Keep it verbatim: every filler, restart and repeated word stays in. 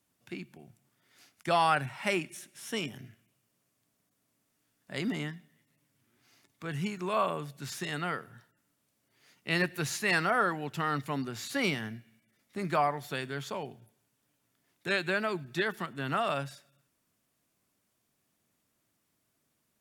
people. God hates sin. Amen. But he loves the sinner. And if the sinner will turn from the sin, then God will save their soul. They're, they're no different than us.